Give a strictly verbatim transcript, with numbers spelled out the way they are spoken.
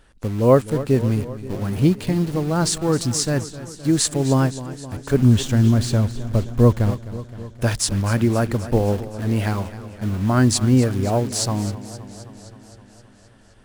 The Lord forgive me, but when he came to the last words and said, useful life, I couldn't restrain myself, but broke out. That's mighty like a bull, anyhow, and reminds me of the old song.